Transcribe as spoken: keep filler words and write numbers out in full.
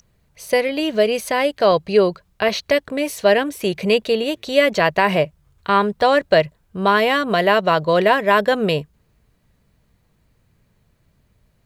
सरली वरिसाई का उपयोग अष्टक में स्वरम सीखने के लिए किया जाता है, आमतौर पर मायामलावागौला रागम में।